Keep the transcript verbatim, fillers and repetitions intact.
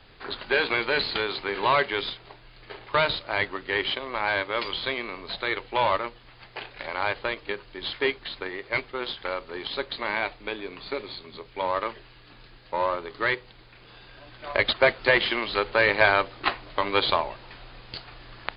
Mister Disney, this is the largest press aggregation I have ever seen in the state of Florida, and I think it bespeaks the interest of the six and a half million citizens of Florida for the great expectations that they have from this hour.